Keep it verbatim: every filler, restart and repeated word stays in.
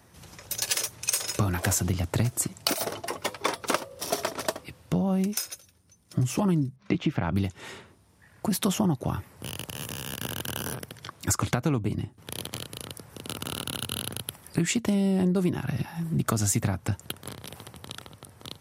poi una cassa degli attrezzi e poi un suono indecifrabile. Questo suono qua. Ascoltatelo bene. Riuscite a indovinare di cosa si tratta?